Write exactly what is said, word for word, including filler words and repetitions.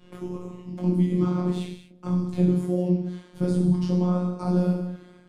Und wie immer habe ich am Telefon versucht, schon mal alle